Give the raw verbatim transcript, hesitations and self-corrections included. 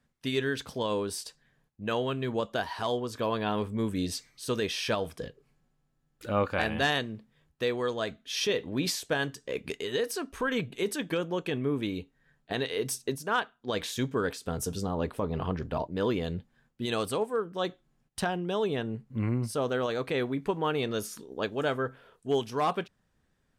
theaters closed. No one knew what the hell was going on with movies, so they shelved it. Okay. And then they were like, shit, we spent... It's a pretty... It's a good-looking movie, and it's it's not, like, super expensive. It's not, like, fucking one hundred million. But, you know, it's over, like, ten million. Mm-hmm. So they're like, okay, we put money in this, like, whatever. We'll drop it.